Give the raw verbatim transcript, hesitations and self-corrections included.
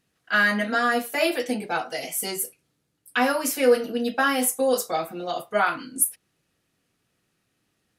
And my favourite thing about this is I always feel when, when you buy a sports bra from a lot of brands,